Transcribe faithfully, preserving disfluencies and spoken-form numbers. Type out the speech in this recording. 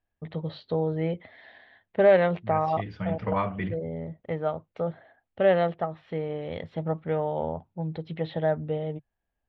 molto costosi, però in Beh realtà, sì, sono eh, introvabili. se- esatto, però in realtà se, se proprio appunto ti piacerebbe